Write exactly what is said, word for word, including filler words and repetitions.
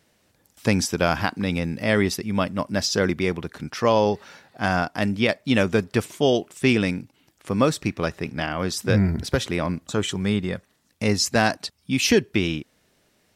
things that are happening in areas that you might not necessarily be able to control. Uh, and yet, you know, the default feeling for most people, I think now, is that, mm. especially on social media, is that you should be